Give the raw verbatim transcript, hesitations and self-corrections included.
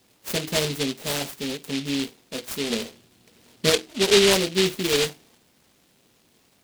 sometimes in casting it can be like sort of. But what we want to do here